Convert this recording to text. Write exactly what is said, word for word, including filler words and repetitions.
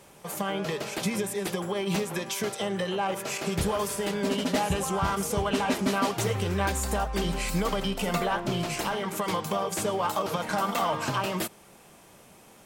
Find it. Jesus is the way, he's the truth and the life. He dwells in me, that is why I'm so alive now. They cannot stop me, nobody can block me. I am from above, so I overcome all. I am